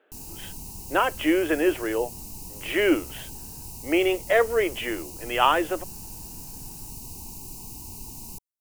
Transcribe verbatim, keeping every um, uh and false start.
Not Jews in Israel, Jews, meaning every Jew in the eyes of